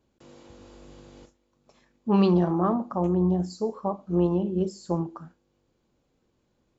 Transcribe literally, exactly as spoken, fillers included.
У меня мамка, у меня сухо, у меня есть сумка.